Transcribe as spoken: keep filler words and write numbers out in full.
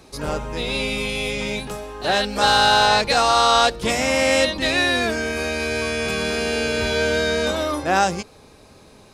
Nothing that my God can do. Now he